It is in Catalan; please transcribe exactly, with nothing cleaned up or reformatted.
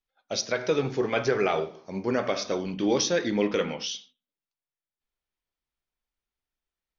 Es tracta d'un formatge blau, amb una pasta untuosa i molt cremós.